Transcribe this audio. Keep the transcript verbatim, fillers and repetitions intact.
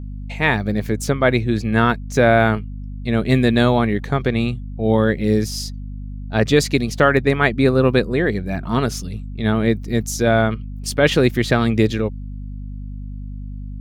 have. And if it's somebody who's not, uh, you know, in the know on your company or is uh, just getting started, they might be a little bit leery of that, honestly. You know, it, it's uh, especially if you're selling digital